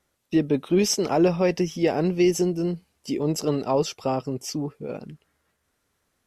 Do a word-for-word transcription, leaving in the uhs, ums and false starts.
Wir begrüßen alle heute hier Anwesenden, die unseren Aussprachen zuhören.